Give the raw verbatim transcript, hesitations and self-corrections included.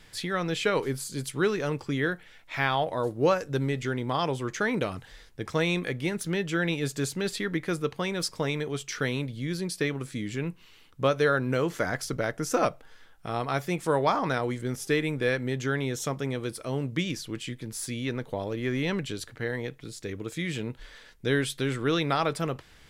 here on the show. It's it's really unclear how or what the Midjourney models were trained on. The claim against Midjourney is dismissed here because the plaintiffs claim it was trained using Stable Diffusion, but there are no facts to back this up. Um, I think for a while now we've been stating that Midjourney is something of its own beast, which you can see in the quality of the images, comparing it to Stable Diffusion. There's there's really not a ton of